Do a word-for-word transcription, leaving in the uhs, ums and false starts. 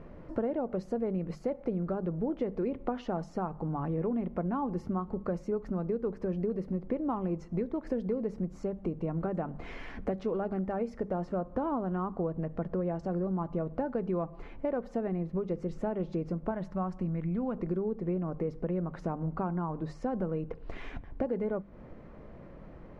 Par Eiropas Savienības septiņu gadu budžetu ir pašā sākumā, ja runa ir par naudas maku, kas ilgs no divi tūkstoši divdesmit pirmā līdz divi tūkstoši divdesmit septītajam gadam. Taču, lai gan tā izskatās vēl tāla nākotne, par to jāsāk domāt jau tagad, jo Eiropas Savienības budžets ir sarežģīts un parasti valstīm ir ļoti grūti vienoties par iemaksām un kā naudu sadalīt. Tagad Eiropa